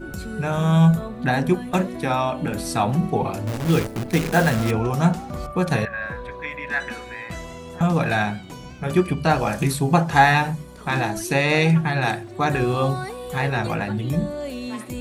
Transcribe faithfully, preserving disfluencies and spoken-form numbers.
Nó đã giúp ích cho đời sống của những người khiếm thị rất là nhiều luôn á. Có thể là trước khi đi ra đường này, nó gọi là nó giúp chúng ta gọi là đi xuống bậc thang, hay là xe, hay là qua đường, hay là gọi là những